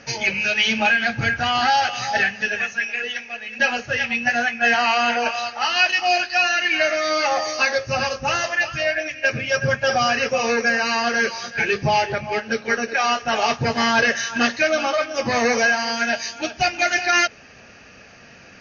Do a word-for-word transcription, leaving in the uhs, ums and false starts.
ഇന്ന് നീ മരണപ്പെട്ടാൽ രണ്ടു ദിവസം കഴിയുമ്പോ നിന്റെ അവസ്ഥയും ഇങ്ങനെ തന്നെയാണ്. ആരും ഓർക്കാറില്ലടോ. അടുത്ത ഭർത്താവിനെ തേടി നിന്റെ പ്രിയപ്പെട്ട ഭാര്യ പോവുകയാണ്. കളിപ്പാട്ടം കൊണ്ട് കൊടുക്കാത്ത വാപ്പമാര് മക്കള് മറന്നു പോവുകയാണ്. മുത്തം കൊടുക്കാൻ